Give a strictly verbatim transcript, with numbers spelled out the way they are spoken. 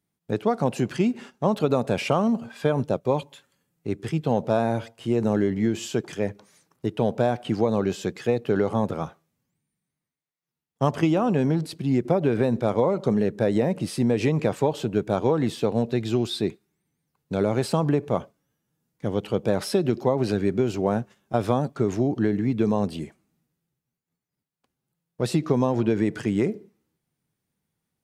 Mais toi, quand tu pries, entre dans ta chambre, ferme ta porte et prie ton Père qui est dans le lieu secret. Et ton Père qui voit dans le secret te le rendra. En priant, ne multipliez pas de vaines paroles comme les païens qui s'imaginent qu'à force de paroles, ils seront exaucés. Ne leur ressemblez pas, car votre Père sait de quoi vous avez besoin avant que vous le lui demandiez. Voici comment vous devez prier.